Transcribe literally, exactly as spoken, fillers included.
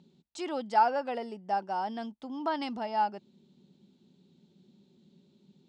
ಮುಚ್ಚಿರೋ ಜಾಗಗಳಲ್ಲಿದ್ದಾಗ ನಂಗ್ ತುಂಬಾನೇ ಭಯ ಆಗತ್ತೆ.